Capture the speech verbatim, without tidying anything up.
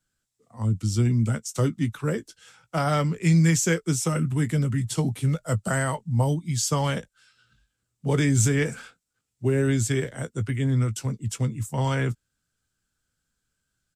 I presume that's totally correct. Um, in this episode, we're going to be talking about multi-site. What is it? Where is it at the beginning of twenty twenty-five?